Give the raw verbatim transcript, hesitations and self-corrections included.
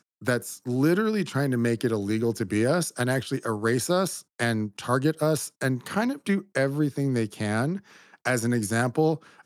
that's literally trying to make it illegal to be us and actually erase us and target us and kind of do everything they can as an example